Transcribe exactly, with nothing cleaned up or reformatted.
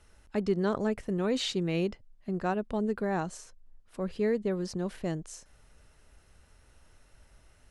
I did not like the noise she made, and got up on the grass, for here there was no fence.